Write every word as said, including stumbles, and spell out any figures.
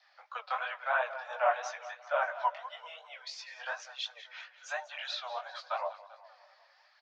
который играет генеральный секретарь в объединении всех различных заинтересованных сторон.